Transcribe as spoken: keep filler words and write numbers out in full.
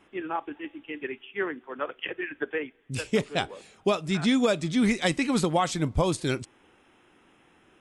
in an opposition candidate cheering for another candidate debate. That's yeah. Well, did you? Uh, did you? I think it was the Washington Post.